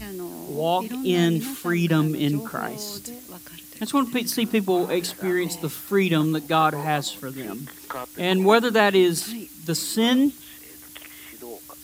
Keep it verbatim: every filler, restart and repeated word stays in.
walk in freedom in Christ. I just want to see people experience the freedom that God has for them. And whether that is the sin